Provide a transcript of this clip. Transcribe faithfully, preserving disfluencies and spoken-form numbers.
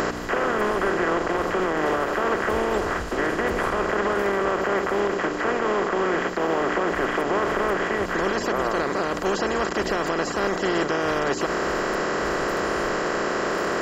ولسه محترم په اوسني وخت کې چې افغانستان کې د اسلام